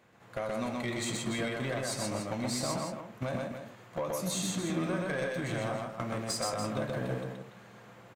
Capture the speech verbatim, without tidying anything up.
Caso não queira instituir a criação da comissão, né, pode-se instituir no decreto já anexado no decreto.